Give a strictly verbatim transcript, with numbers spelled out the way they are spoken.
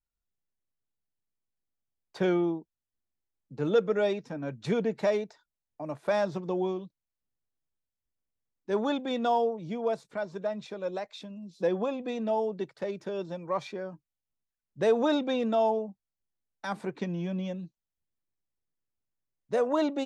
to deliberate and adjudicate on affairs of the world. There will be no U S presidential elections. There will be no dictators in Russia. There will be no African Union. There will be